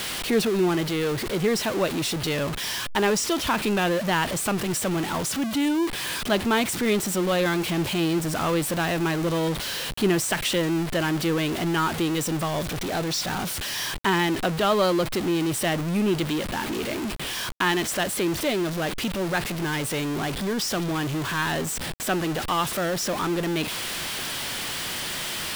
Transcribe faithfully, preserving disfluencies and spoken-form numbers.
here's what we want to do, here's how, what you should do. And I was still talking about that as something someone else would do. Like, my experience as a lawyer on campaigns is always that I have my little, you know, section that I'm doing and not being as involved with the other stuff. And Abdullah looked at me and he said, you need to be at that meeting. And it's that same thing of, like, people recognizing, like, you're someone who has something to offer, so I'm going to make